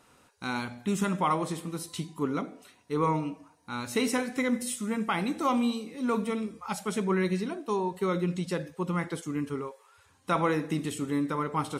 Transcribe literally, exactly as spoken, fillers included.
Tuition পড়াবো শেষ পর্যন্ত ঠিক করলাম। এবং সেই স্যারের থেকে আমি স্টুডেন্ট পাইনি, তো আমি লোকজন আশপাশে বলে রেখেছিলাম। তো কেউ একজন টিচার, প্রথমে একটা স্টুডেন্ট হলো, তারপরে তিনটে স্টুডেন্ট, তারপরে পাঁচটা